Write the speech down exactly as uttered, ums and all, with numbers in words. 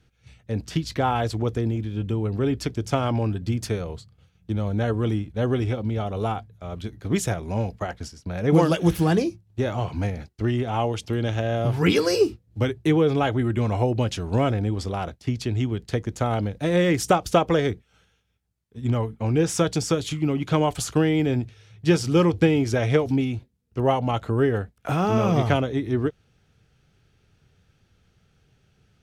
and teach guys what they needed to do, and really took the time on the details. You know, and that really that really helped me out a lot. Uh, because we used to have long practices, man. They weren't with, with Lenny? Yeah. Oh man, three hours, three and a half. Really? But it wasn't like we were doing a whole bunch of running. It was a lot of teaching. He would take the time and, hey, hey, hey stop, stop, play. Hey, you know, on this such and such, you, you know, you come off a screen, and just little things that helped me throughout my career. Oh. You know, it kind of it. it